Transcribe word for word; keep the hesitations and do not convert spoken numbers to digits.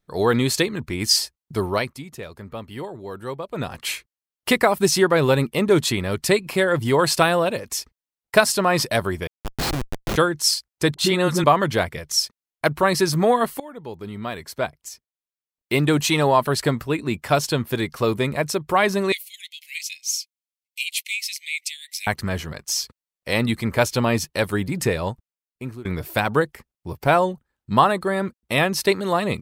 or a new statement piece, the right detail can bump your wardrobe up a notch. Kick off this year by letting Indochino take care of your style edit. Customize everything, shirts to chinos and bomber jackets, at prices more affordable than you might expect. Indochino offers completely custom-fitted clothing at surprisingly affordable prices. Each piece is made to your exact measurements, and you can customize every detail, including the fabric, lapel, monogram, and statement lining.